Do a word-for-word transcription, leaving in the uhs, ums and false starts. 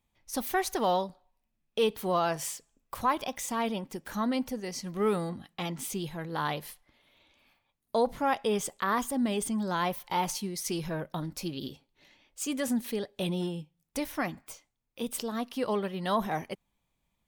So first of all, it was quite exciting to come into this room and see her live. Oprah is as amazing live as you see her on T V. She doesn't feel any different. It's like you already know her.